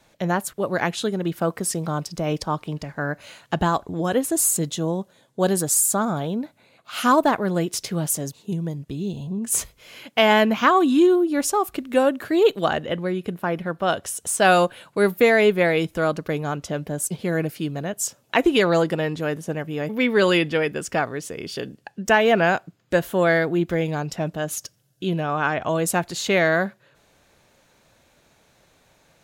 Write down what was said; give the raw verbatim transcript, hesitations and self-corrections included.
And that's what we're actually going to be focusing on today, talking to her about what is a sigil, what is a sign, how that relates to us as human beings, and how you yourself could go and create one, and where you can find her books. So we're very, very thrilled to bring on Tempest here in a few minutes. I think you're really going to enjoy this interview. We really enjoyed this conversation. Diana, before we bring on Tempest, you know, I always have to share